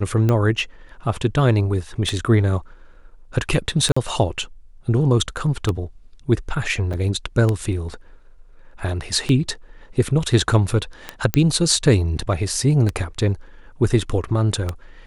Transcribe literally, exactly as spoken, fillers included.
from Norwich, after dining with Missus Greenow, had kept himself hot and almost comfortable with passion against Belfield, and his heat, if not his comfort, had been sustained by his seeing the captain, with his portmanteau,